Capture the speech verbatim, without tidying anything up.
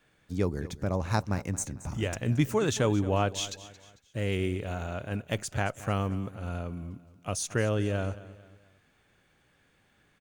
yogurt, but I'll have my Instant Pot. Yeah, and before the show, we watched a uh, an expat from um, Australia